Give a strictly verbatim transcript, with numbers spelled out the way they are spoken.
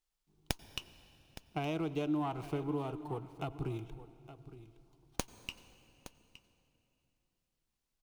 Ahero Januar, Februar kod April.